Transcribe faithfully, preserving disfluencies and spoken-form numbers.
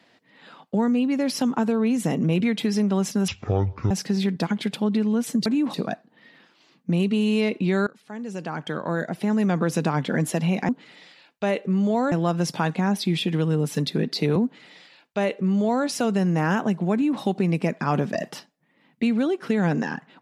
Or maybe there's some other reason. Maybe you're choosing to listen to this podcast because your doctor told you to listen to it. Maybe your friend is a doctor or a family member is a doctor and said, hey, I, but more, I love this podcast. You should really listen to it too. But more so than that, like, what are you hoping to get out of it? Be really clear on that.